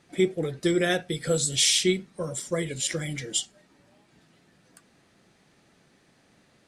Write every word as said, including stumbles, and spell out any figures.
people to do that because the sheep are afraid of strangers.